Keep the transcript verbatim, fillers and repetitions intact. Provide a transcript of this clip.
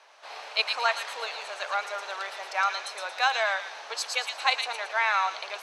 It collects pollutants as it runs over the roof and down into a gutter, which gets piped underground and goes